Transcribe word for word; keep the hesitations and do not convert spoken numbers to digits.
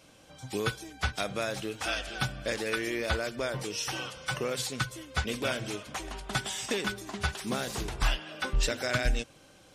wo abado ẹ̀dẹ̀ rere alágbàdo crossing ní gbàǹjo mado ṣàkàrà ni.